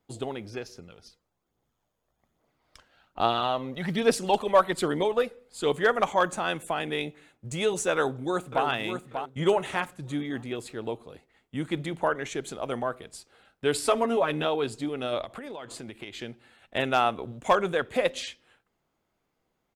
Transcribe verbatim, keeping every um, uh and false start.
don't exist in those. Um, you can do this in local markets or remotely. So if you're having a hard time finding deals that are worth that buying, are worth buying, you don't have to do your deals here locally. You could do partnerships in other markets. There's someone who I know is doing a, a pretty large syndication, and um, part of their pitch